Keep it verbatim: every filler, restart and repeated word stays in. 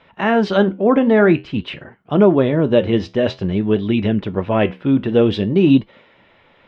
As an ordinary teacher, unaware that his destiny would lead him to provide food to those in need,